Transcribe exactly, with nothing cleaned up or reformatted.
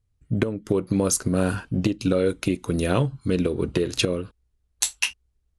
dong pud Mosk ma dit loyo ki kunyao me lobo del col.